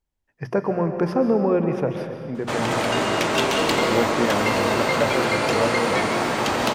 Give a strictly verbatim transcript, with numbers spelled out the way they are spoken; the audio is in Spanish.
Está como empezando a modernizarse, independientemente. Igual que a mí me gusta la clase de